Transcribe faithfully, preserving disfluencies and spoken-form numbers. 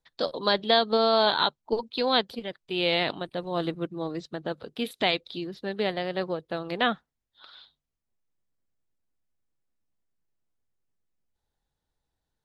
तो मतलब अ, आपको क्यों अच्छी लगती है, मतलब हॉलीवुड मूवीज, मतलब किस टाइप की? उसमें भी अलग अलग होते होंगे ना।